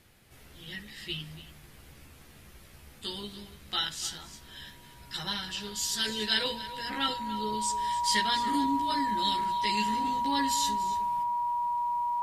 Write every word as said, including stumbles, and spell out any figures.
Y al fin todo pasa. Caballos al galope raudos se van rumbo al norte y rumbo al sur.